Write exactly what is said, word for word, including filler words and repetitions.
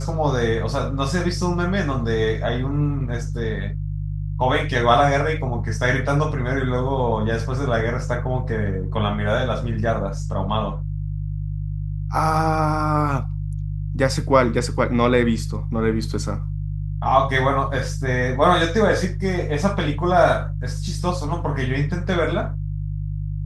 como de, o sea, no sé si has visto un meme en donde hay un, este, joven que va a la guerra y como que está gritando primero y luego ya después de la guerra está como que con la mirada de las mil yardas, traumado. Ah, ya sé cuál, ya sé cuál. No la he visto, no la he visto esa. Ah, ok, bueno, este, bueno, yo te iba a decir que esa película es chistoso, ¿no? Porque yo intenté verla